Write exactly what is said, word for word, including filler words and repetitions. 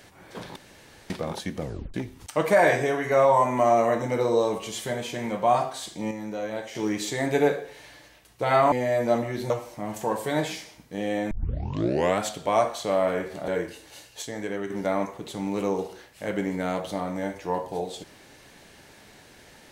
Bouncy, bouncy. Okay, here we go. I'm uh, right in the middle of just finishing the box, and I actually sanded it down, and I'm using it uh, for a finish. And last box, I, I sanded everything down, put some little ebony knobs on there, draw pulls.